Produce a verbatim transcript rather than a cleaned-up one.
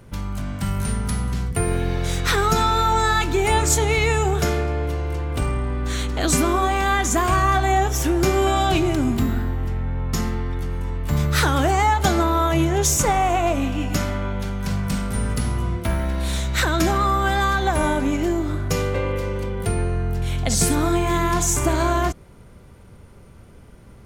How long I give to you, as long as I live through you, however long you say. How long will I love you, as long as I start.